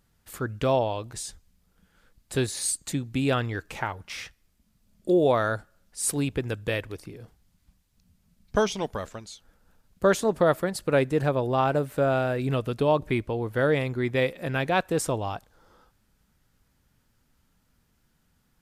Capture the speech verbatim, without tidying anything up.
for dogs to to be on your couch or sleep in the bed with you? Personal preference. Personal preference, but I did have a lot of, uh, you know, the dog people were very angry. They and I got this a lot.